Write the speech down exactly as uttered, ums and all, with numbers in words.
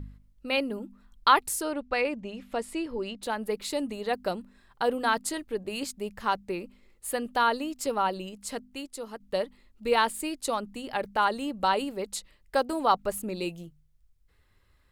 ਮੈਨੂੰ ਅੱਠ ਸੌ ਰੁਪਏ, ਦੀ ਫਸੀ ਹੋਈ ਟ੍ਰਾਂਜੈਕਸ਼ਨ ਦੀ ਰਕਮ ਅਰੁਣਾਚਲ ਪ੍ਰਦੇਸ਼ ਦੇ ਖਾਤੇ ਸੰਤਾਲੀ ਚਵਾਲੀ ਛੱਤੀ ਚੁਹੱਤਰ ਬਿਆਸੀ ਚੌਂਤੀ ਅੜਤਾਲੀ ਬਾਈ ਵਿੱਚ ਕਦੋਂ ਵਾਪਸ ਮਿਲੇਗੀ?